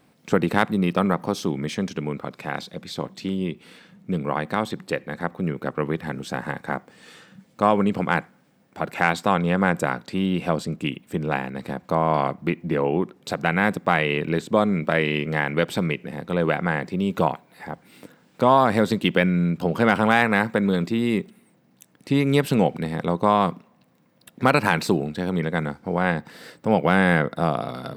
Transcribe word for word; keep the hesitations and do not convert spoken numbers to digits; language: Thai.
สวัสดีครับยินดีต้อนรับเข้าสู่ Mission to the Moon Podcast เอพิโซดที่หนึ่งร้อยเก้าสิบเจ็ดนะครับคุณอยู่กับประวิทย์ หาญอุตสาหะครับก็วันนี้ผมอัดพอดแคสต์ตอนนี้มาจากที่เฮลซิงกิฟินแลนด์นะครับก็เดี๋ยวสัปดาห์หน้าจะไปลิสบอนไปงานเว็บซัมมิตนะฮะก็เลยแวะมาที่นี่ก่อนนะครับก็เฮลซิงกิเป็นผมเคยมาครั้งแรกนะเป็นเมืองที่ที่เงียบสงบนะฮะแล้วก็มาตรฐานสูงใช้คำนี้แล้วกันนะเพราะว่าต้องบอกว่า